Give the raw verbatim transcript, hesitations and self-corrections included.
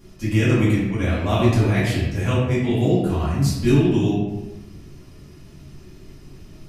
Together we can put our love into action to help people of all kinds build or